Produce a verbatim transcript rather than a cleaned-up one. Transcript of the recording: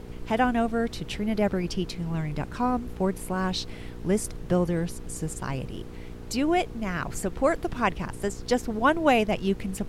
Head on over to Trina Debris Teaching and Learning dot com forward slash List Builders Society. Do it now. Support the podcast. That's just one way that you can support